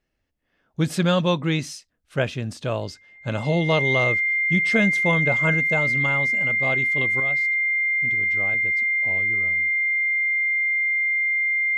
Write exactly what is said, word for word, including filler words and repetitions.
With some elbow grease, fresh installs, and a whole lot of love, you transformed one hundred thousand miles and a body full of rust into a drive that's all your own.